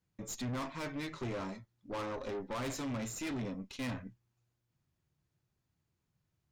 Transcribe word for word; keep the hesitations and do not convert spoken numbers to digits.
do not have nuclei, while a rhizomycelium can.